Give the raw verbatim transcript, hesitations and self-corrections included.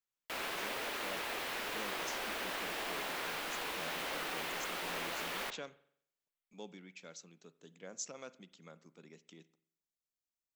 Bobby Richardson ütött egy Grand Slamet, Mickey Mantle pedig egy két